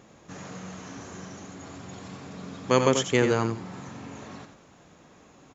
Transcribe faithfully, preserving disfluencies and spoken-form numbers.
по башке дам